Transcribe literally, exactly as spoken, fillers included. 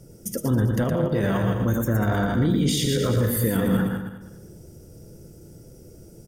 on a double bill with the reissue of the film.